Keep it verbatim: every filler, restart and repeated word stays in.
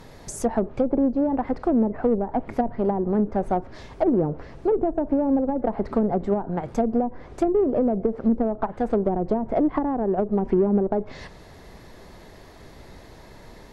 السحب تدريجيا راح تكون ملحوظة أكثر خلال منتصف اليوم. منتصف يوم الغد راح تكون أجواء معتدلة تميل إلى الدفء، متوقع تصل درجات الحرارة العظمى في يوم الغد